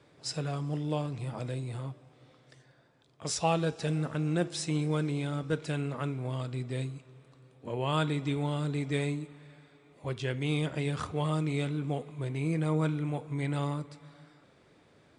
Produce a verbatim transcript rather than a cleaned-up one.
سلام الله عليها أصالة عن نفسي ونيابة عن والدي ووالد والدي وجميع إخواني المؤمنين والمؤمنات